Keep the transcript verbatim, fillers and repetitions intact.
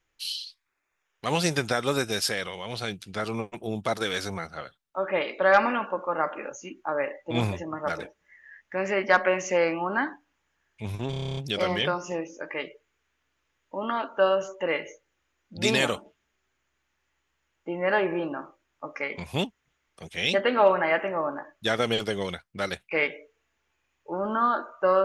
Vamos a intentarlo desde cero. Vamos a intentarlo un, un par de veces más. A ver. Ok, pero hagámoslo un poco rápido, ¿sí? A ver, tenemos que Ujú, ser más dale. rápidos. Entonces ya pensé en una. Ujú, yo también. Entonces, ok. Uno, dos, tres. Dinero. Vino. Dinero y vino. Ok. Ujú, ok. Ya tengo una, ya tengo una. Ya también tengo una. Dale. Ok. Uno, dos.